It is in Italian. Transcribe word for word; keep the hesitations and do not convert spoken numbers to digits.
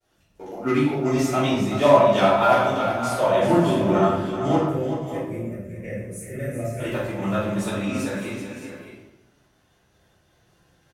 Lo dico onestamente, Giorgia ha raccontato una storia molto dura, molto molto perché scrivendo la scaletta ti ho mandato un messaggio di Instagram che